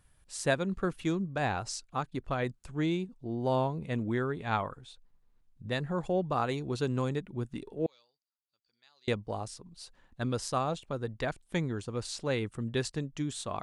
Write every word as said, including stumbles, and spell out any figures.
Seven perfumed baths occupied three long and weary hours. Then her whole body was anointed with the oil of pimalia blossoms and massaged by the deft fingers of a slave from distant Dusar.